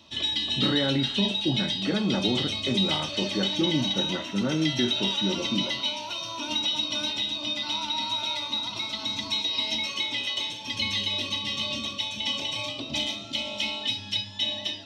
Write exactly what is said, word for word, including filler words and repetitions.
Realizó una gran labor en la Asociación Internacional de Sociología.